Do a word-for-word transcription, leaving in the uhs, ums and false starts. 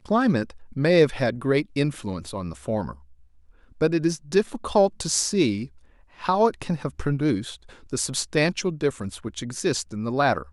Climate may have had great influence on the former, but it is difficult to see how it can have produced the substantial difference which exists in the latter.